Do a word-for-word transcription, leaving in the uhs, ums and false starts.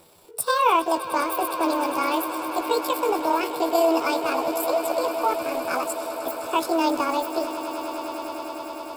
Terror lip gloss is twenty-one dollars. The creature from the Black Lagoon eye palette, which seems to be a four pound palette, is thirty-nine dollars.